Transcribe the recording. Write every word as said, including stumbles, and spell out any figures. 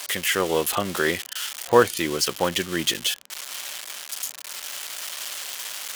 control of Hungary, Horthy was appointed regent.